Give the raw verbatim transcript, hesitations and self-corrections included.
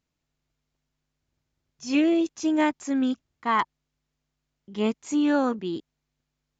じゅういちがつみっか月曜日